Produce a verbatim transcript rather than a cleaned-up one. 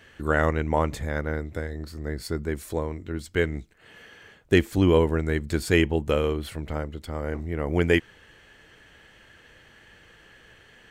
ground in Montana and things, and they said they've flown, there's been, they flew over and they've disabled those from time to time, you know, when they